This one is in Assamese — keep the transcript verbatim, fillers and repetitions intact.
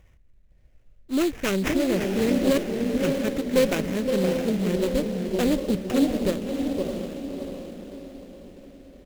মই ফ্ৰান্সৰ ৰেষ্টুৰেণ্টবোৰত ভাষাটোক লৈ বাধাৰ সন্মুখীন হোৱাৰ বাবে অলপ উৎকণ্ঠিত।